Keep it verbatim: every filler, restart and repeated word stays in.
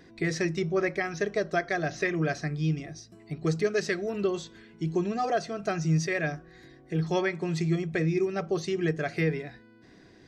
que es el tipo de cáncer que ataca a las células sanguíneas. En cuestión de segundos y con una oración tan sincera, el joven consiguió impedir una posible tragedia.